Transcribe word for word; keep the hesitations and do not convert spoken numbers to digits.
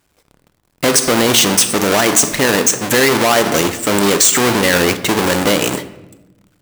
Explanations for the light's appearance vary widely from the extraordinary to the mundane.